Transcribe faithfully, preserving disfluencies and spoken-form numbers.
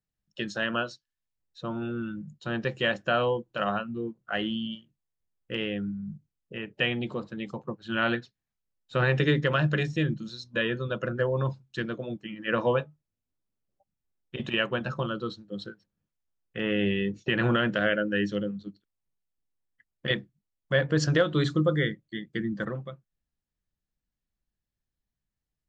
quién sabe más. Son, son entes que ha estado trabajando ahí, eh, eh, técnicos, técnicos profesionales. Son gente que, que más experiencia tiene, entonces de ahí es donde aprende uno siendo como que ingeniero joven y tú ya cuentas con las dos, entonces eh, tienes una ventaja grande ahí sobre nosotros. Eh, pues, pues, Santiago, tú disculpa que, que que te interrumpa.